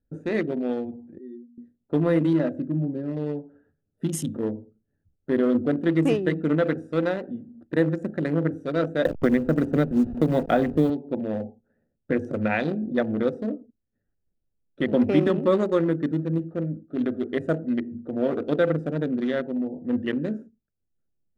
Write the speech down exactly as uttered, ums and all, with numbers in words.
no sé, como, eh, ¿cómo diría? Así como medio físico. Pero encuentro que si estáis Sí, con una persona y tres veces con la misma persona, o sea, con esa persona tenéis como algo como personal y amoroso que compite un ok. poco con lo que tú tenés con, con lo que esa, como otra persona tendría como, ¿me entiendes?